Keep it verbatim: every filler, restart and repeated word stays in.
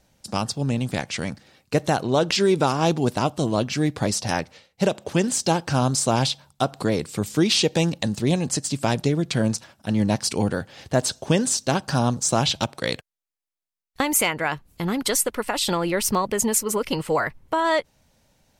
Responsible manufacturing. Get that luxury vibe without the luxury price tag. Hit up quince.com slash upgrade for free shipping and three sixty-five day returns on your next order. That's quince.com slash upgrade. I'm Sandra, and I'm just the professional your small business was looking for. But